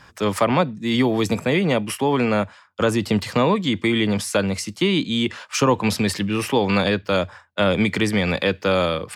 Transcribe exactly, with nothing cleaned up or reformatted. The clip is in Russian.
Формат ее возникновения обусловлено развитием технологий, появлением социальных сетей, и в широком смысле, безусловно, это микроизмены, это